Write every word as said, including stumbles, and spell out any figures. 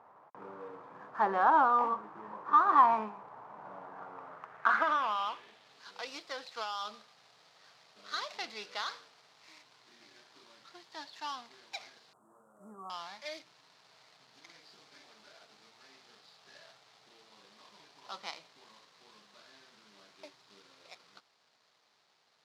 Hello. Hi. Oh, are you so strong? Hi, Frederica. Who's so strong? You are. Okay.